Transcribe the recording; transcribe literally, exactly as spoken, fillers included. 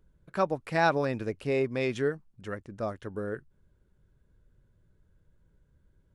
"A couple cattle into the cave, Major," directed Doctor Burt.